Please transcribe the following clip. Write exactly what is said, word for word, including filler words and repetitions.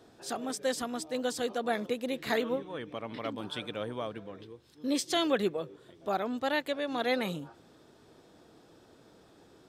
समस्ते समस्त सहित बांटिकी खाइबो परंपरा बंचिक रहिबो आउरी बढ़िबो निश्चय बढ़िबो परंपरा केबे मरे नहीं।